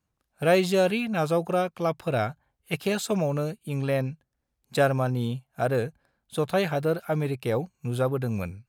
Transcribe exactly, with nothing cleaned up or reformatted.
रायजोआरि नाजावग्रा क्लाबफोरा एखे समावनो इंलेन्ड, जार्मानी आरो जथाय हादोर आमेरिकायाव नुजाबोदोंमोन।